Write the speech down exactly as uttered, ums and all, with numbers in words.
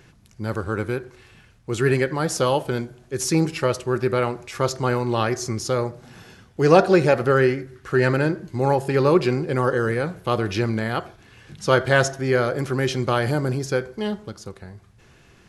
Never heard of it. Was reading it myself, and it seemed trustworthy, but I don't trust my own lights, and so we luckily have a very preeminent moral theologian in our area, Father Jim Knapp. So I passed the uh, information by him, and he said, yeah, looks okay.